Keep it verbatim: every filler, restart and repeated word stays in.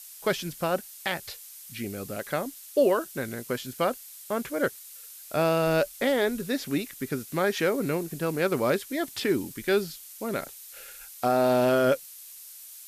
questionspod at gmail dot com or ninety-nine questions pod on Twitter. Uh, and this week, because it's my show and no one can tell me otherwise, we have two, because why not? Uh,